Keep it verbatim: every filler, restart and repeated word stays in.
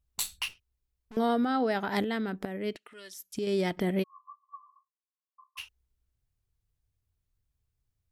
Ng'o ma weko alama pa Red Cross tye yata rec?